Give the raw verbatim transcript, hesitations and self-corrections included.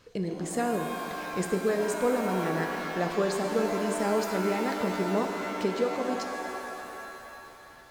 En el pisado, este jueves por la mañana, la Fuerza Fronteriza Australiana confirmó que Djokovic